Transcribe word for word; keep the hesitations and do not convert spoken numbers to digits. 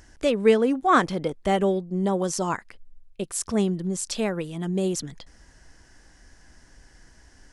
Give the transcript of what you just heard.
"They really wanted it, that old Noah's Ark!" exclaimed Miss Terry in amazement.